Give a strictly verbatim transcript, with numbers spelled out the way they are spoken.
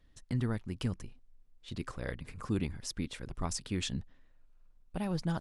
indirectly guilty, she declared in concluding her speech for the prosecution, but I was not